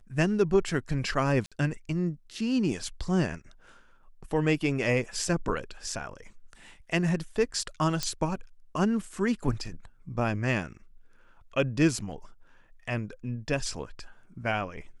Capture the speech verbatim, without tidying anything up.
Then the butcher contrived an ingenious plan for making a separate Sally, and had fixed on a spot unfrequented by man, a dismal and desolate valley,